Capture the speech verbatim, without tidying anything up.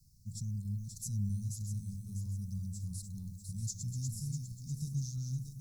W ciągu chcemy, żeby ich było do wniosku jeszcze więcej, dlatego że